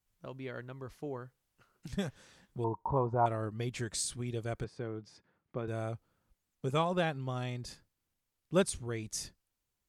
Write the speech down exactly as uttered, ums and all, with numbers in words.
That'll be our number four. We'll close out our Matrix suite of episodes. But uh, with all that in mind, let's rate